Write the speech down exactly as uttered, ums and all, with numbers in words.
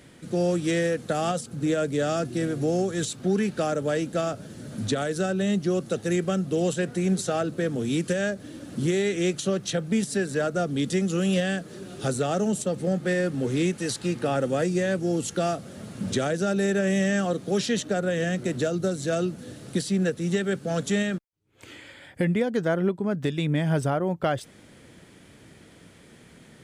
को ये टास्क दिया गया कि वो इस पूरी कार्रवाई का जायज़ा लें जो तकरीबन दो से तीन साल पे मुहित है। ये एक सौ छब्बीस से ज़्यादा मीटिंग्स हुई हैं, हज़ारों सफ़ों पे मुहित इसकी कार्रवाई है, वो उसका जायज़ा ले रहे हैं और कोशिश कर रहे हैं कि जल्द अज जल्द किसी नतीजे पे पहुँचें। इंडिया के दारुल हुकूमत दिल्ली में हज़ारों का